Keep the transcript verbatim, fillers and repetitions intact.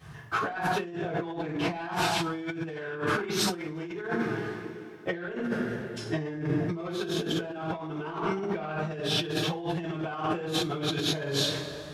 crafted a golden calf through their priestly leader, Aaron, and Moses has been up on the mountain. God has just told him about this. Moses has